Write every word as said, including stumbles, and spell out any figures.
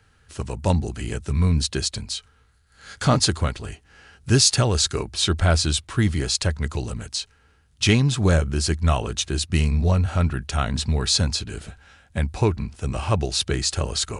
of a bumblebee at the moon's distance. Consequently, this telescope surpasses previous technical limits. James Webb is acknowledged as being one hundred times more sensitive and potent than the Hubble Space Telescope.